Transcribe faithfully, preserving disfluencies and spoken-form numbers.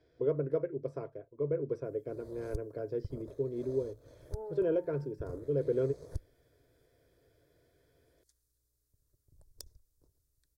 มันก็มันก็เป็นอุปสรรคอ่ะมันก็เป็นอุปสรรคในการทำงานทำการใช้ชีวิตพวกนี้ด้วยเพราะฉะนั้นแล้วการสื่อสารก็เลยเป็นเรื่อง